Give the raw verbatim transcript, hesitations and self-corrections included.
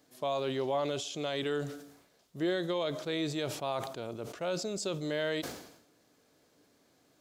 Father Johannes Schneider, Virgo Ecclesia Facta, the presence of Mary